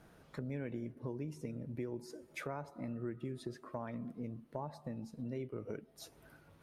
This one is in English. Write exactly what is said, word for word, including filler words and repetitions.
Community policing builds trust and reduces crime in Boston's neighborhoods.